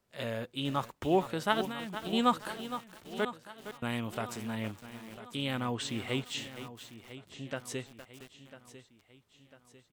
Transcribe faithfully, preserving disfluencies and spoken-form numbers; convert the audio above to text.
Uh, Enoch Buck, is that his name? Enoch? Enoch? Name, if that's his name. E N O C H. I think that's it.